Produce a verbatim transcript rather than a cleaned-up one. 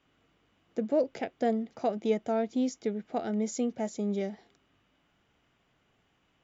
the boat captain called the authorities to report a missing passenger